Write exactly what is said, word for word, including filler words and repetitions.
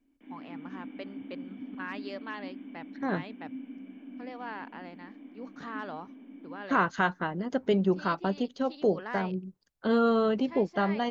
ของแอมอะค่ะเป็นเป็นไม้เยอะมากเลยแบบไม้ค่ะแบบเขาเรียกว่าอะไรนะยูคาเหรอหรือว่าอะไรค่ะค่ะค่ะน่าจะเป็นยูคาปะที่ที่ที่ชอบที่อยู่ไร่ปลูกตามเออที่ปใช่ใช่ลูกตามไร่